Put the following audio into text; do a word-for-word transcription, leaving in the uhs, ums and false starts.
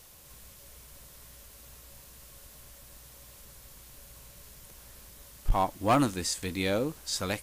Part one of this video, select